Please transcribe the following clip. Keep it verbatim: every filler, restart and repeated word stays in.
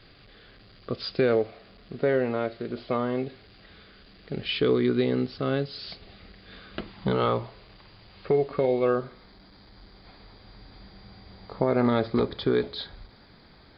but still very nicely designed. I'm gonna show you the insides. You know, full color, quite a nice look to it.